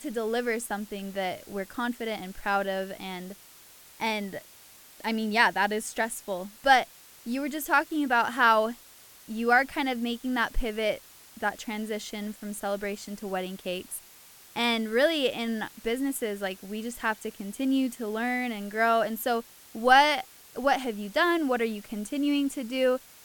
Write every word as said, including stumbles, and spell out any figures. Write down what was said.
to deliver something that we're confident and proud of. And, and I mean, yeah, that is stressful. But you were just talking about how you are kind of making that pivot, that transition from celebration to wedding cakes. And really in businesses, like, we just have to continue to learn and grow. And so what what have you done? What are you continuing to do?